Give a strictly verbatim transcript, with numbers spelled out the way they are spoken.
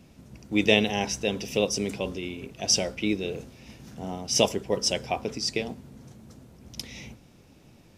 We then asked them to fill out something called the S R P, the uh, Self-Report Psychopathy Scale.